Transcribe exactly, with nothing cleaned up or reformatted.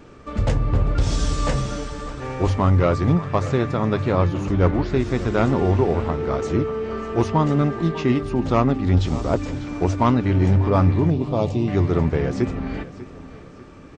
Osman Gazi'nin hasta yatağındaki arzusuyla Bursa'yı fetheden oğlu Orhan Gazi, Osmanlı'nın ilk şehit sultanı birinci Murat, Osmanlı Birliği'ni kuran Rumeli Fatihi Yıldırım Beyazıt,